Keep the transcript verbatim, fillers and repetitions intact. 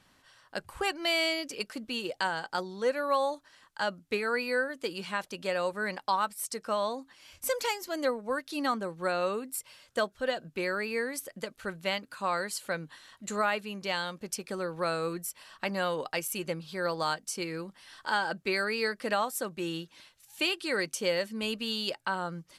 equipment. It could be a, a literal a barrier that you have to get over, an obstacle. Sometimes when they're working on the roads, they'll put up barriers that prevent cars from driving down particular roads. I know I see them here a lot too. Uh, a barrier could also be figurative. Maybe um,